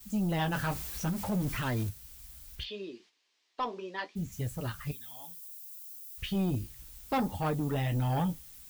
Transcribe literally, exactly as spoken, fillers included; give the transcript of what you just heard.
จริงแล้วนะครับสังคมไทยพี่ต้องมีหน้าที่เสียสละให้น้องพี่ต้องคอยดูแลน้อง